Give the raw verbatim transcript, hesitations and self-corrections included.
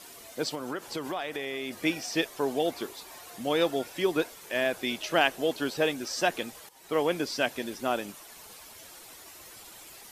This one ripped to right, a base hit for Wolters. Moya will field it at the track. Wolters heading to second. Throw into second is not in